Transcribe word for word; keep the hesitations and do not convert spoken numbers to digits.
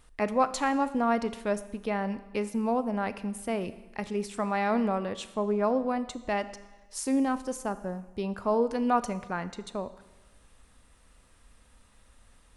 At what time of night it first began is more than I can say, at least from my own knowledge, for we all went to bed soon after supper, being cold and not inclined to talk.